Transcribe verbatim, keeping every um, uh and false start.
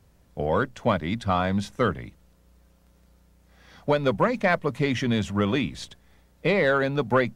or twenty times thirty. When the brake application is released, air in the brake